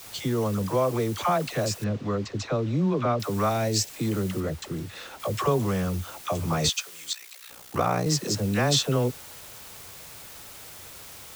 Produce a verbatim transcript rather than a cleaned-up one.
here on the Broadway Podcast Network to tell you about the Rise Theater Directory, a program of Maestro Music. Rise is a national